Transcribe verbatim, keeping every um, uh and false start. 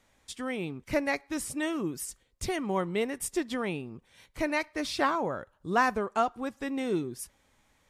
Stream. Connect the snooze. ten more minutes to dream. Connect the shower. Lather up with the news.